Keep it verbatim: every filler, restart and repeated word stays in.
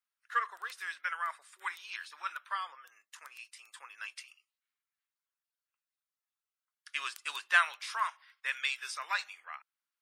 Critical race theory has been around for forty years. It wasn't a problem in twenty eighteen, twenty nineteen. It was, it was Donald Trump that made this a lightning rod.